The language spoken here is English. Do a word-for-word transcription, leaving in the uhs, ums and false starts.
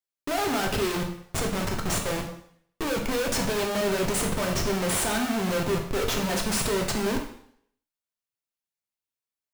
"Well, Marquis," said Monte Cristo, "you appear to be in no way disappointed in the son whom your good fortune has restored to you."